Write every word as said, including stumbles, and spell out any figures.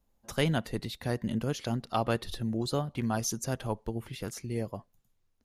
Trainertätigkeiten in Deutschland arbeitete Moser die meiste Zeit hauptberuflich als Lehrer.